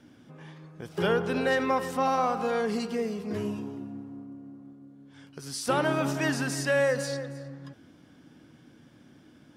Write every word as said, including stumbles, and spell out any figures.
The third, the name my father, he gave me, as the son of a physicist.